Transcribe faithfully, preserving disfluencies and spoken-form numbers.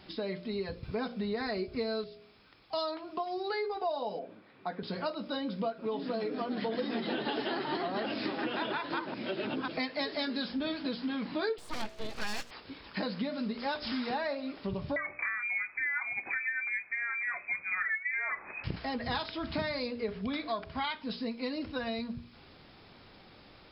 safety at F D A is unbelievable. I could say other things, but we'll say unbelievable. All right? and, and, and this new this new Food Safety Act has given the F D A for the first and ascertain if we are practicing anything